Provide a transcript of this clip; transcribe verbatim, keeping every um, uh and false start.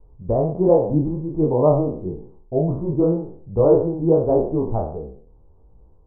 ব্যাংকের এক বিবৃতিতে বলা হয়েছে, অংশু জৈন ডয়েশ ইন্ডিয়ার দায়িত্বেও থাকবেন।